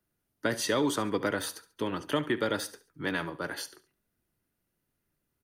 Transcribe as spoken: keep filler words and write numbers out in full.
Pätsi ausamba pärast, Donald Trumpi pärast, Venemaa pärast.